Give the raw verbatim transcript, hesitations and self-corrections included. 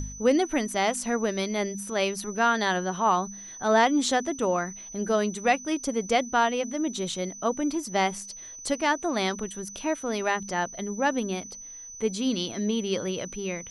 When the princess, her women, and slaves were gone out of the hall, Aladdin shut the door, and going directly to the dead body of the magician, opened his vest, took out the lamp which was carefully wrapped up, and rubbing it, the genie immediately appeared.